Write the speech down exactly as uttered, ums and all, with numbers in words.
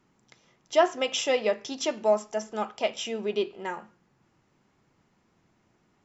Just make sure your teacher boss does not catch you with it now